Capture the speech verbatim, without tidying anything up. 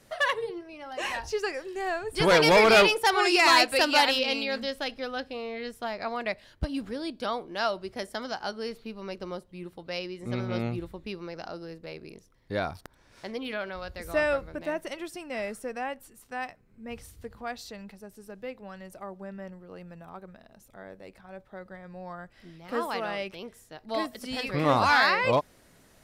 I didn't mean it like that. She's like, no. Just Wait, like if you're dating I, someone, well, you yeah, like somebody, yeah, I mean, and you're just like, you're looking, and you're just like, I wonder. But you really don't know, because some of the ugliest people make the most beautiful babies, and some mm-hmm. of the most beautiful people make the ugliest babies. Yeah. And then you don't know what they're going so, from. So, but there. That's interesting, though. So that's so that makes the question, because this is a big one, is are women really monogamous? Or are they kind of programmed more? No, I like, don't think so. Well, it depends where you are. Well,